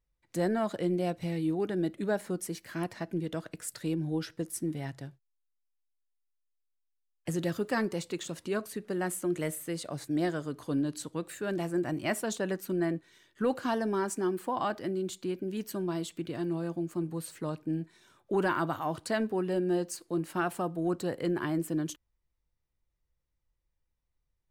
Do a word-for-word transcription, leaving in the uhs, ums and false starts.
Dennoch in der Periode mit über vierzig Grad hatten wir doch extrem hohe Spitzenwerte. Also der Rückgang der Stickstoffdioxidbelastung lässt sich auf mehrere Gründe zurückführen. Da sind an erster Stelle zu nennen lokale Maßnahmen vor Ort in den Städten, wie zum Beispiel die Erneuerung von Busflotten oder aber auch Tempolimits und Fahrverbote in einzelnen Städten.